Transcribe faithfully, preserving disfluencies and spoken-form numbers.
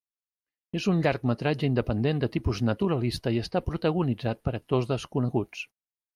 És un llargmetratge independent de tipus naturalista i està protagonitzat per actors desconeguts.